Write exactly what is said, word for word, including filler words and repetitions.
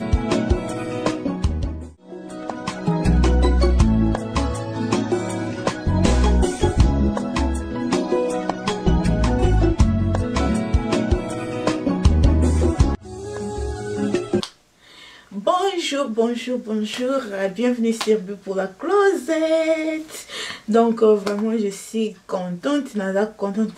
Bonjour, bonjour, bonjour, bienvenue sur B pour la closet. Donc euh, vraiment je suis contente, nada contente